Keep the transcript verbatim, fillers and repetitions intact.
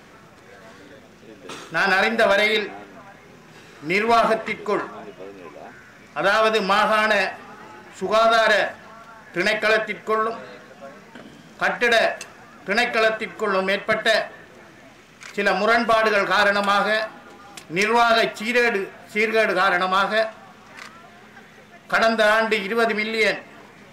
நான் அறிந்த வரையில் நிர்வாகத்திற்குள், அதாவது மாகாண சுகாதார திணைக்களத்திற்குள்ளும் கட்டிட திணைக்களத்திற்குள்ளும் ஏற்பட்ட சில முரண்பாடுகள் காரணமாக, நிர்வாக சீரேடு சீர்கேடு காரணமாக கடந்த ஆண்டு இருபது மில்லியன்